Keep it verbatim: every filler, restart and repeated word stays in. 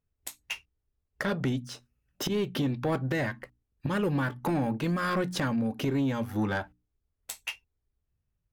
Kabic tye i kin pot dek ma lumak kongo gimaro camo ki ringo abula.